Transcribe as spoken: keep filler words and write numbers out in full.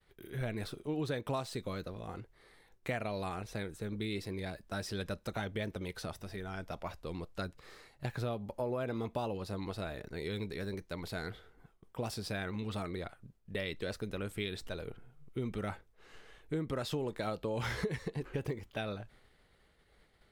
yhden ja usein klassikoita vaan kerrallaan sen, sen biisin, ja, tai sille totta kai pientä miksausta siinä aina tapahtuu, mutta et, ehkä se on ollut enemmän paluu semmoiseen jotenkin tämmöiseen klassiseen musan ja day-työskentelyyn, fiilistelyyn. Ympyrä, ympyrä sulkeutuu jotenkin tällä.